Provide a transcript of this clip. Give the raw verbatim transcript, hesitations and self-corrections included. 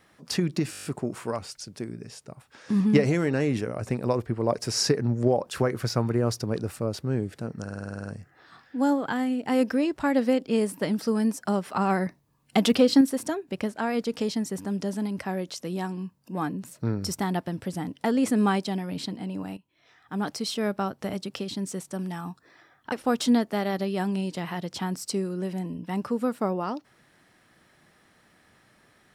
too difficult for us to do this stuff. Mm-hmm. Yet here in Asia, I think a lot of people like to sit and watch, wait for somebody else to make the first move, don't they? Well, I, I agree. Part of it is the influence of our education system, because our education system doesn't encourage the young ones mm. to stand up and present, at least in my generation anyway. I'm not too sure about the education system now. I'm fortunate that at a young age I had a chance to live in Vancouver for a while.